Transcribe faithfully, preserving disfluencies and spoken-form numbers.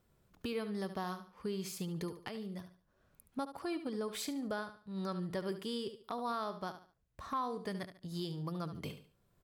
ꯄꯤꯔꯝꯂꯕ ꯍꯨꯏꯁꯤꯡꯗꯨ ꯑꯩꯅ ꯃꯈꯣꯏꯕꯨ ꯂꯧꯁꯤꯟꯕ ꯉꯝꯗꯕꯒꯤ ꯑꯋꯥꯕ ꯐꯥꯎꯗꯅ ꯌꯦꯡꯕ ꯉꯝꯗꯦ꯫